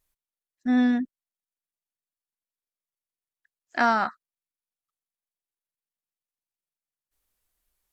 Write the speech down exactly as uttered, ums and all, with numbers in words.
嗯，啊。